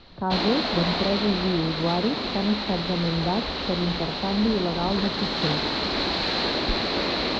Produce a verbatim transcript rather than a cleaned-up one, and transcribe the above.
Casos d'empreses i usuaris que han estat demandats per intercanvi il·legal de fitxers.